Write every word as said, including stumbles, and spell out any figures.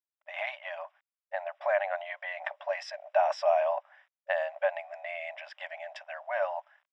They hate you, and they're planning on you being complacent and docile, and bending the knee and just giving in to their will,